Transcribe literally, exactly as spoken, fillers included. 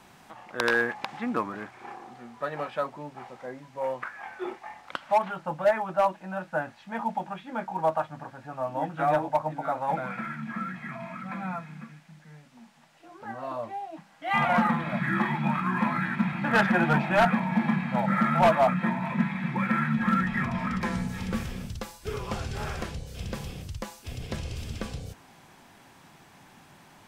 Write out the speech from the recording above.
Dzień dobry. Panie Marszałku, Wysoka Izbo. Soldiers obey without inner sense. Śmiechu poprosimy, kurwa, taśmę profesjonalną, żeby ja chłopakom pokazał. No. Ty wiesz, kiedy dojść, nie? No, uwaga.